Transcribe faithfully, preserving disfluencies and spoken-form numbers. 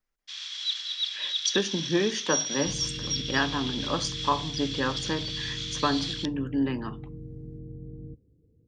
Zwischen Höchstadt West und Erlangen Ost brauchen Sie derzeit zwanzig Minuten länger.